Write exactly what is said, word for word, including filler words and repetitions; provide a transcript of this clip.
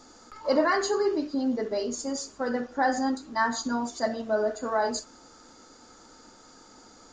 It eventually became the basis for the present National Semi-Militarized